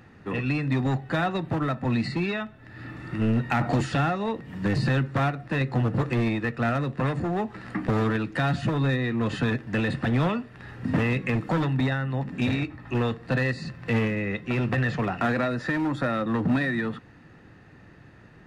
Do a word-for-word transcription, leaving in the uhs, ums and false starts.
El indio buscado por la policía, acusado de ser parte como eh, declarado prófugo por el caso de los eh, del español, de el colombiano y los tres eh, y el venezolano. Agradecemos a los medios